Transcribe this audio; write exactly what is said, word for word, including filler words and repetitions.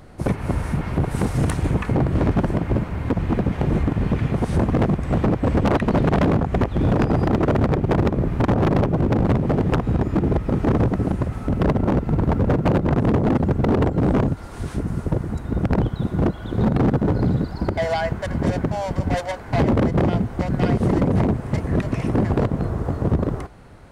Runway one five,